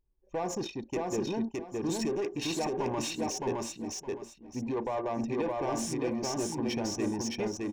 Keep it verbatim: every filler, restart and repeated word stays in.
Fransız şirketlerinin Rusya'da iş yapmamasını istedi. Video bağlantıyla Fransız ile konuşan Zelenski,